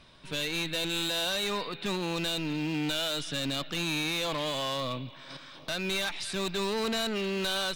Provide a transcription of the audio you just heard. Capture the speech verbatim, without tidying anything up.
فإذا لا يؤتون الناس نقيرا أم يحسدون الناس